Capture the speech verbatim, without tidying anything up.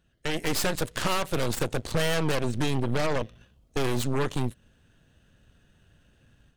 a, a sense of confidence that the plan that is being developed is working